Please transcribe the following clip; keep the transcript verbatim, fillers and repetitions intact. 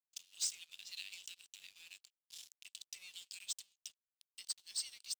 silmää sinä iltana tai aina, kun etutti niin ankarasti, mutta et sinä siinäkin